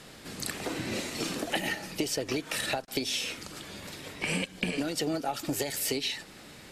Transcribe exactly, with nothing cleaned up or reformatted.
Dieser Glück hatte ich neunzehnhundertachtundsechzig